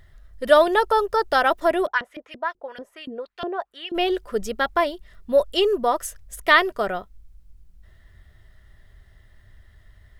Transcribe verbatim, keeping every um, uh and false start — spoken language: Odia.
ରୌନକଙ୍କ ତରଫରୁ ଆସିଥିବା କୌଣସି ନୂତନ ଇମେଲ୍ ଖୋଜିବା ପାଇଁ ମୋ ଇନବକ୍ସ ସ୍କାନ୍ କର